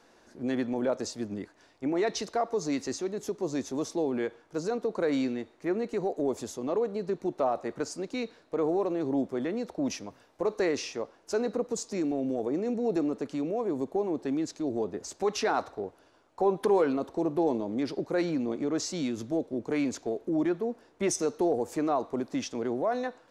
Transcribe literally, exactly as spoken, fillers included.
не відмовлятись від них. І моя чітка позиція, сьогодні цю позицію висловлює президент України, керівник його офісу, народні депутати, представники переговорної групи, Леонід Кучма, про те, що це неприпустима умова і не будемо на такій умові виконувати Мінські угоди. Спочатку контроль над кордоном між Україною і Росією з боку українського уряду, після того фінал політичного регулювання,